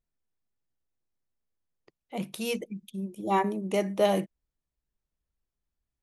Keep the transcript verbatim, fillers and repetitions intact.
اكيد اكيد يعني بجد.